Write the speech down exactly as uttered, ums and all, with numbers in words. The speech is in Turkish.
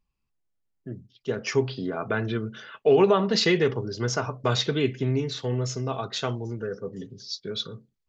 Ya çok iyi ya. Bence bu- oradan da şey de yapabiliriz. Mesela başka bir etkinliğin sonrasında akşam bunu da yapabiliriz istiyorsan.